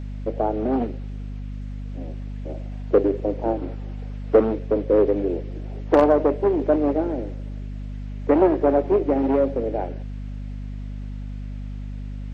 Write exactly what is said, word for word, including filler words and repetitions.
ในการนั่งจะดิบในท่านเป็นเป็นเตยกันอยู่แต่เราจะพึ่งกันไม่ได้จะนั่งสมาธิอย่างเดียวก็ไม่ได้